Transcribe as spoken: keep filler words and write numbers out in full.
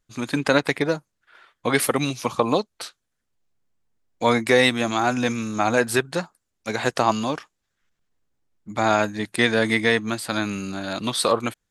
خصلتين تلاتة كده، واجي افرمهم في الخلاط، واجي جايب يا معلم معلقة زبدة، اجي احطها على النار. بعد كده اجي جايب مثلا نص قرن